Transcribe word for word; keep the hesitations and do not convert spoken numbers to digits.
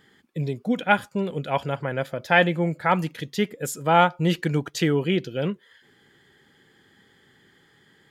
In den Gutachten und auch nach meiner Verteidigung kam die Kritik, es war nicht genug Theorie drin.